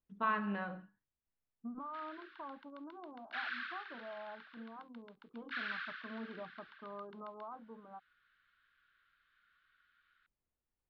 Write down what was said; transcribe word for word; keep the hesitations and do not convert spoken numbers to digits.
fan. Ma non so, secondo me, eh, già per alcuni anni effettivamente non ha fatto musica, ha fatto il nuovo album,